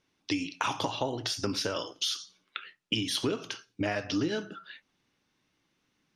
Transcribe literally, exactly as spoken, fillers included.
The Alcoholics Themselves, E. Swift, Mad Lib,